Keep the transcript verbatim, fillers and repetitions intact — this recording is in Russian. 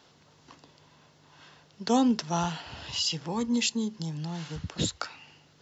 дом два сегодняшний дневной выпуск